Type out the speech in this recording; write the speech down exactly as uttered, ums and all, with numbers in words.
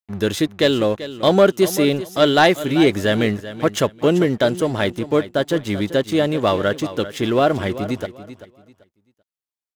दिग्दर्शीत केल्लो अमर्त्य सेन अ लायफ रि-एक्झामिन्ड हो छप्पन मिण्टांचो म्हायतीपट ताच्या जिविताची आनी वावराची तपशीलवार म्हायती दिता.